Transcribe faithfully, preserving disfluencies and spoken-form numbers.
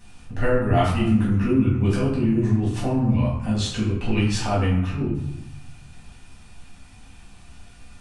The paragraph even concluded without the usual formula as to the police having clue.